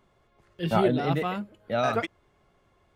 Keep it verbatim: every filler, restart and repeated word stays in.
Is ja, hier lava? Ja.